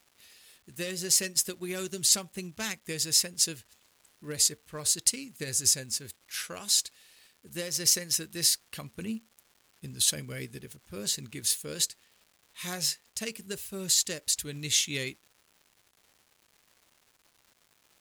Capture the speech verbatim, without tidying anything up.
there's a sense that we owe them something back. There's a sense of reciprocity. There's a sense of trust. There's a sense that this company, in the same way that if a person gives first, has taken the first steps to initiate